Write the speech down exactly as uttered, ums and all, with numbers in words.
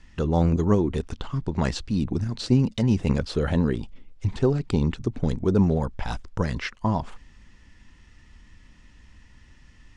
along the road at the top of my speed without seeing anything of Sir Henry, until I came to the point where the moor path branched off.